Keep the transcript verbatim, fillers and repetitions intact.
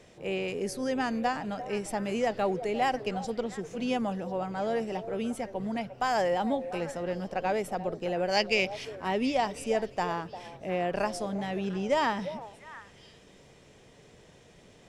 Eh, su demanda, no, esa medida cautelar que nosotros sufríamos los gobernadores de las provincias como una espada de Damocles sobre nuestra cabeza, porque la verdad que había cierta eh, razonabilidad